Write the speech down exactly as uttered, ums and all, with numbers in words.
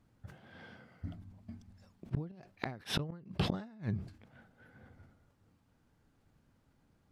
What an excellent plan.